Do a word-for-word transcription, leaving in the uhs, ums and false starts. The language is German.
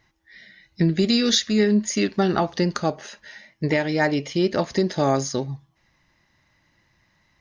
In Videospielen zielt man auf den Kopf, in der Realität auf den Torso.